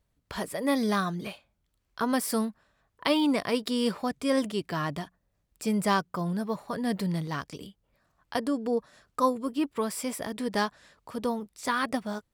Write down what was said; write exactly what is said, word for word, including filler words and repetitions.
ꯐꯖꯅ ꯂꯥꯝꯂꯦ, ꯑꯃꯁꯨꯡ ꯑꯩꯅ ꯑꯩꯒꯤ ꯍꯣꯇꯦꯜꯒꯤ ꯀꯥꯗ ꯆꯤꯟꯖꯥꯛ ꯀꯧꯅꯕ ꯍꯣꯠꯅꯗꯨꯅ ꯂꯥꯛꯂꯤ, ꯑꯗꯨꯕꯨ ꯀꯧꯕꯒꯤ ꯄ꯭ꯔꯣꯁꯦꯁ ꯑꯗꯨꯗ ꯈꯨꯗꯣꯡꯆꯥꯗꯕ